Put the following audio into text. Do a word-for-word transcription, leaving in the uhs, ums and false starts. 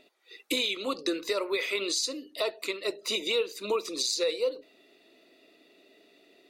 i yemmuden tirwiḥin-nsen akken ad tidir tmurt n Zzayer